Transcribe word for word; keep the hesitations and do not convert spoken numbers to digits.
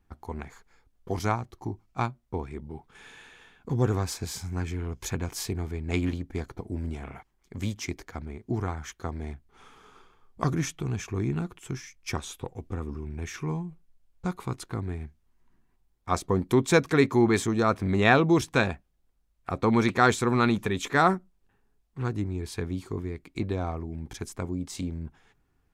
a konech, pořádku a pohybu. Oba dva se snažil předat synovi nejlíp, jak to uměl. Výčitkami, urážkami. A když to nešlo jinak, což často opravdu nešlo, tak fackami. Aspoň tucet kliků bys udělat měl, Buřte. A tomu říkáš srovnaný trička? Vladimír se výchově k ideálům představujícím